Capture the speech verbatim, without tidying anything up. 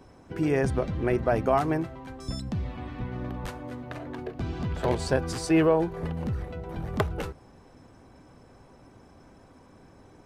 P S made by Garmin. It's all set to zero.